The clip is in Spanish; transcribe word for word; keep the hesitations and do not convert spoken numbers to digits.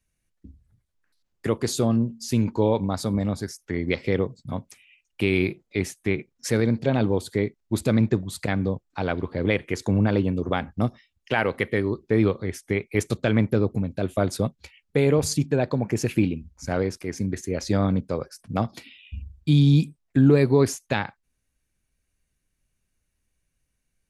creo que son cinco más o menos este, viajeros, ¿no? Que este, se adentran al bosque justamente buscando a la bruja de Blair, que es como una leyenda urbana, ¿no? Claro que te, te digo, este, es totalmente documental falso, pero sí te da como que ese feeling, ¿sabes? Que es investigación y todo esto, ¿no? Y luego está